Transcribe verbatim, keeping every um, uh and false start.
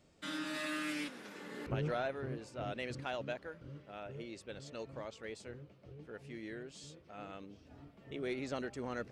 My driver, his uh, name is Kyle Becker. Uh, he's been a snowcross racer for a few years. Um, he, he's under two hundred